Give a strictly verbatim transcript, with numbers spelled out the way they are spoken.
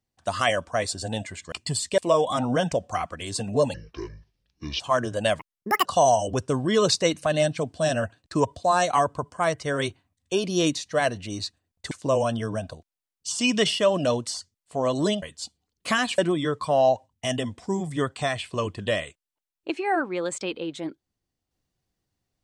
the higher prices and interest rates to scale flow on rental properties in Wilmington is harder than ever. Call with the Real Estate Financial Planner to apply our proprietary eighty-eight strategies to flow on your rental. See the show notes for a link. Cash schedule your call and improve your cash flow today. If you're a real estate agent